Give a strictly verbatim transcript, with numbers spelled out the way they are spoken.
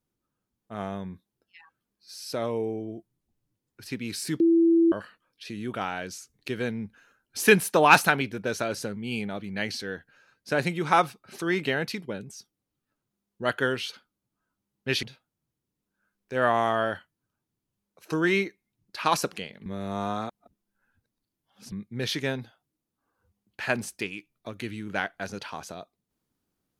Um, yeah. So to be super to you guys, given since the last time he did this, I was so mean, I'll be nicer. So I think you have three guaranteed wins. Rutgers, Michigan. There are three toss-up games. Uh, Michigan, Penn State. I'll give you that as a toss-up.